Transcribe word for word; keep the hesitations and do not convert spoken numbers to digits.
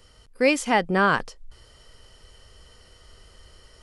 Grace had not.